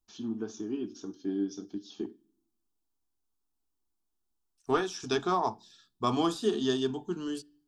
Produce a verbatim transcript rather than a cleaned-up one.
film ou de la série, et ça me fait, ça me fait kiffer. Ouais, je suis d'accord. Bah moi aussi, il y a, il y a beaucoup de musique.